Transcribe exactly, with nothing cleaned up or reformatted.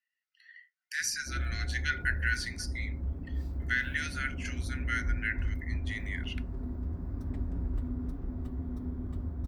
This is a logical addressing scheme. Values are chosen by the network engineer.